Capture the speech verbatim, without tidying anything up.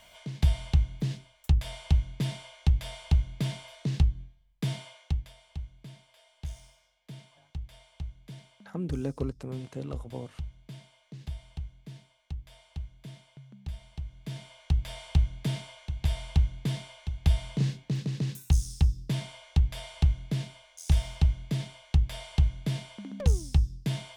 الحمد لله كله تمام، انت ايه الاخبار؟